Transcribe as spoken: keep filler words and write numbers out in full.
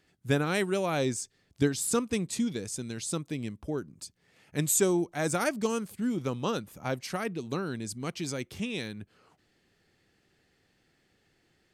then I realize there's something to this and there's something important. And so as I've gone through the month, I've tried to learn as much as I can